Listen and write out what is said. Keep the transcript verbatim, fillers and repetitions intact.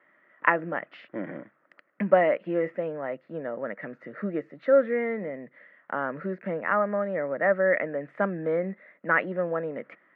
as much. Mm-hmm. But he was saying, like, you know, when it comes to who gets the children and um, who's paying alimony or whatever, and then some men not even wanting to